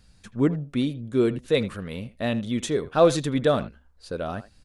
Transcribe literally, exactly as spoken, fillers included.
would be good thing for me, and you too. How is it to be done? Said I.